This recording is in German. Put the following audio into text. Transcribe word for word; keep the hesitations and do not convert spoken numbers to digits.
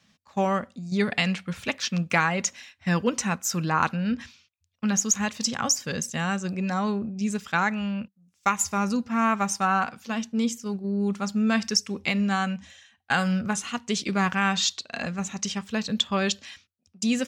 Core Year-End Reflection Guide herunterzuladen und dass du es halt für dich ausfüllst, ja, also genau diese Fragen, was war super, was war vielleicht nicht so gut, was möchtest du ändern, ähm, was hat dich überrascht, äh, was hat dich auch vielleicht enttäuscht, diese